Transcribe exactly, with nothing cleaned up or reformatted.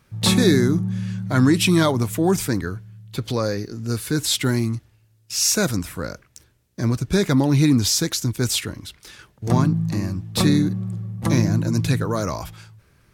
Two, I'm reaching out with the fourth finger to play the fifth string, seventh fret. And with the pick, I'm only hitting the sixth and fifth strings. One and two and, and then take it right off.